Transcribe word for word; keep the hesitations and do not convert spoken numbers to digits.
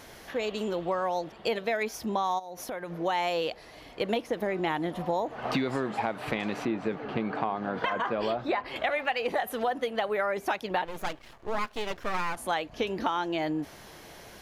creating the world in a very small sort of way. It makes it very manageable. Do you ever have fantasies of King Kong or Godzilla? Yeah, everybody, that's the one thing that we're always talking about is like walking across like King Kong and